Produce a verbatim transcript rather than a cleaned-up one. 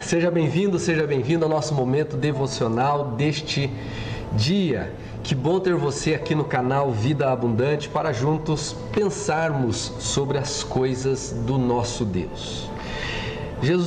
Seja bem-vindo, seja bem-vindo ao nosso momento devocional deste dia. Que bom ter você aqui no canal Vida Abundante para juntos pensarmos sobre as coisas do nosso Deus. Jesus